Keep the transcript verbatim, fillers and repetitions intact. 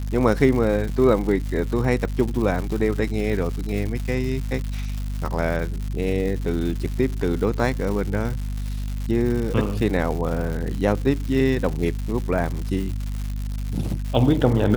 Nhưng mà khi mà tôi làm việc tôi hay tập trung tôi làm, tôi đeo tai nghe rồi tôi nghe mấy cái cái hoặc là nghe từ trực tiếp từ đối tác ở bên đó, chứ ừ. ít khi nào mà giao tiếp với đồng nghiệp lúc làm chi. Ông biết trong nhà